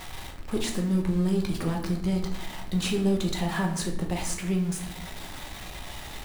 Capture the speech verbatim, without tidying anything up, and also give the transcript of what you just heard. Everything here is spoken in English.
which the noble lady gladly did, and she loaded her hands with the best rings.